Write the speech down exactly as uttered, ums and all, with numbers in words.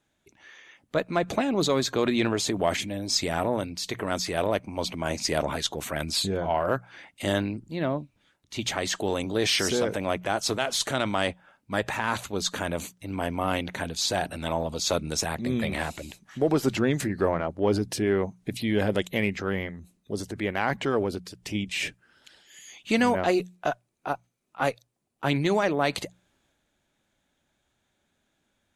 But my plan was always go to the University of Washington in Seattle and stick around Seattle like most of my Seattle high school friends yeah. are and, you know, teach high school English or That's something it. like that. So that's kind of my, my path was kind of in my mind kind of set. And then all of a sudden this acting mm. thing happened. What was the dream for you growing up? Was it to, if you had like any dream, was it to be an actor or was it to teach? You know, you know? I, uh, I, I, I knew I liked